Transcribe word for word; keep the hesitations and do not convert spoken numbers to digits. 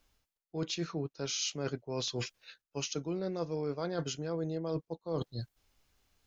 "Ucichł też szmer głosów; poszczególne nawoływania brzmiały niemal pokornie."